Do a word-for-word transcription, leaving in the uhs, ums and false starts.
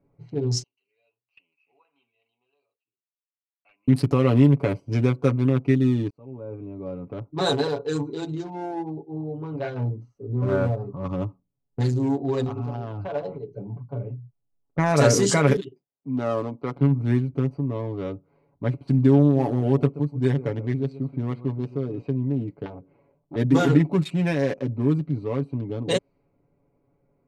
Deus. E você tá no anime, cara? Você deve estar vendo aquele Solo Leveling agora, tá? Mano, eu, eu li o, o mangá antes. Eu li o É, mangá antes. aham. Mas o, o anime tá bom pra Ah. caralho, velho. Tá bom pra caralho. Você Cara, assiste cara, ele? não, não, pior que eu não vejo tanto não, velho. Mas tipo, você me deu uma, uma outra possibilidade, cara. Em vez de assistir o filme, acho que eu vou ver esse, esse anime aí, cara. É bem, é Mano, bem curtinho, né? É, é doze episódios, se não me engano.